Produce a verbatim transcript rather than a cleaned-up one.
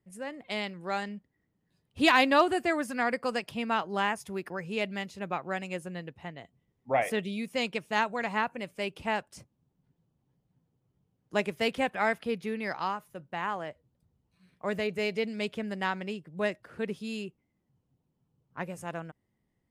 then and run. He, I know that there was an article that came out last week where he had mentioned about running as an independent. Right. So do you think if that were to happen, if they kept, like if they kept R F K Junior off the ballot, or they, they didn't make him the nominee, what could he, I guess I don't know.